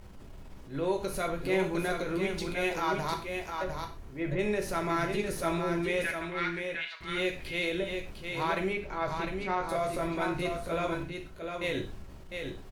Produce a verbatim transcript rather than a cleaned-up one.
लोक सबके हुनक रुचि के आधार के आधार विभिन्न सामाजिक समूह में समूह में किए खेल धार्मिक आ शिक्षा से संबंधित क्लब क्लब